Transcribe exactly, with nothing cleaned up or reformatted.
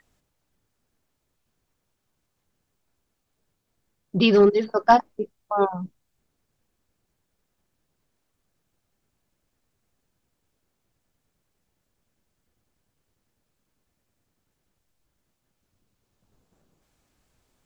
¿De dónde sacaste? Ah,